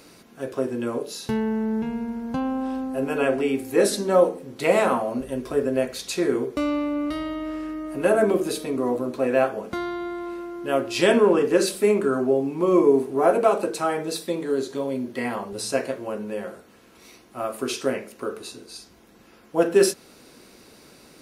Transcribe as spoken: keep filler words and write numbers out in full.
I play the notes, and then I leave this note down and play the next two, and then I move this finger over and play that one. Now generally this finger will move right about the time this finger is going down, the second one there, uh, for strength purposes. What this